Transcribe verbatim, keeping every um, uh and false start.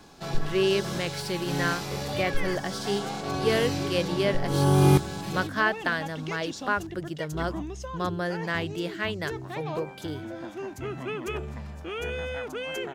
ꯔꯦ ꯃꯦꯛꯁꯦꯔꯤꯅꯥ ꯀꯦꯊꯜ ꯑꯁꯤ ꯑꯦꯔ ꯀꯦꯔꯤꯌꯔ ꯑꯁꯤ ꯃꯈꯥ ꯇꯥꯅ ꯃꯥꯏ ꯄꯥꯛꯄꯒꯤꯗꯃꯛ ꯃꯃꯜ ꯅꯥꯏꯗꯦ ꯍꯥꯏꯅ ꯐꯣꯡꯗꯣꯛꯈꯤ꯫